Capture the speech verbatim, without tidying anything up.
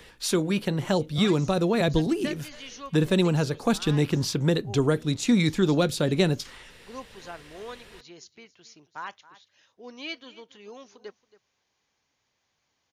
so we can help you. And by the way, I believe that if anyone has a question, they can submit it directly to you through the website. Again, it's